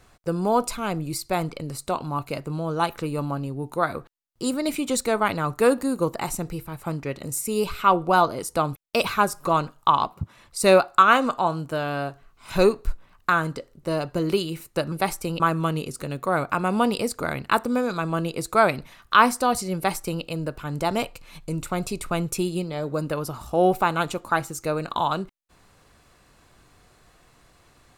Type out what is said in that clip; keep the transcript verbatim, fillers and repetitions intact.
The more time you spend in the stock market, the more likely your money will grow. Even if you just go right now, go Google the S and P five hundred and see how well it's done. It has gone up. So I'm on the hope and the belief that investing my money is going to grow, and my money is growing. At the moment, my money is growing. I started investing in the pandemic in twenty twenty, you know, when there was a whole financial crisis going on.